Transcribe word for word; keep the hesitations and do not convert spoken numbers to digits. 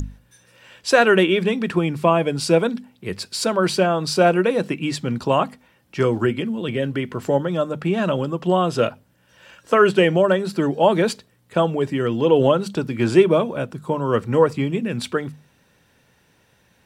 Saturday evening between five and seven, it's Summer Sound Saturday at the Eastman Clock. Joe Regan will again be performing on the piano in the plaza. Thursday mornings through August, come with your little ones to the gazebo at the corner of North Union and Springfield.